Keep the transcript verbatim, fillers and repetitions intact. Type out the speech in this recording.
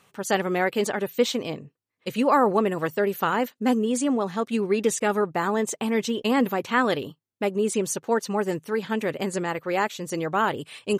percent of Americans are deficient in. If you are a woman over thirty-five, magnesium will help you rediscover balance, energy, and vitality. Magnesium supports more than three hundred enzymatic reactions in your body, including